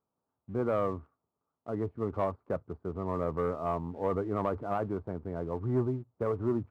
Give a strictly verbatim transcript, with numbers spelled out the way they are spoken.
bit of, I guess you would call it skepticism or whatever, um, or that, you know, like, I do the same thing. I go, really? That was really